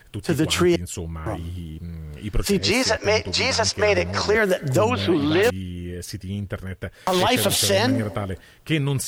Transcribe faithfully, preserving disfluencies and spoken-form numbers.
tutti quanti, tree... insomma, i, i processi. See, Jesus made, Jesus made it clear that those who live siti internet a life of sin, tale che non